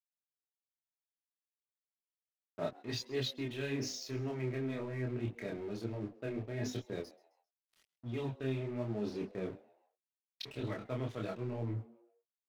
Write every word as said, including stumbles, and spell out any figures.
Ah, este, este D J, se eu não me engano, ele é americano, mas eu não tenho bem a certeza. E ele tem uma música que agora está-me a falhar o nome,